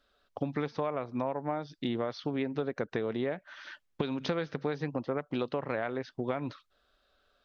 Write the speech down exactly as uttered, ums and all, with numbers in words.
cumples todas las normas y vas subiendo de categoría, pues muchas veces te puedes encontrar a pilotos reales jugando.